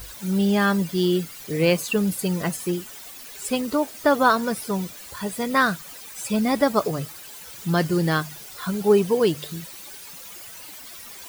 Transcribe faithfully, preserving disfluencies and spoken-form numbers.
ꯃꯤꯌꯥꯝꯒꯤ ꯔꯦꯁꯠꯔꯨꯝꯁꯤꯡ ꯑꯁꯤ ꯁꯦꯡꯗꯣꯛꯇꯕ ꯑꯃꯁꯨꯡ ꯐꯖꯅ ꯁꯦꯟꯅꯗꯕ ꯑꯣꯏ, ꯃꯗꯨꯅ ꯍꯪꯒꯣꯏꯕ ꯑꯣꯏꯈꯤ꯫